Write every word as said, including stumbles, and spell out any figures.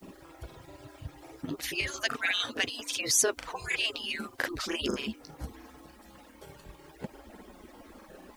Feel the ground beneath you supporting you completely.